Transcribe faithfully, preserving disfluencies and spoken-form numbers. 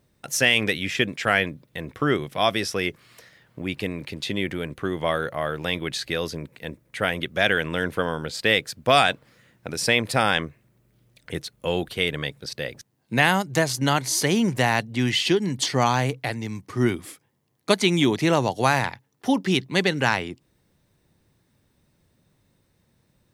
saying that you shouldn't try and improve. Obviously, we can continue to improve our, our language skills and, and try and get better and learn from our mistakes. But at the same time, it's okay to make mistakes. Now, that's not saying that you shouldn't try and improve. ก็จริงอยู่ที่เราบอกว่าพูดผิดไม่เป็นไร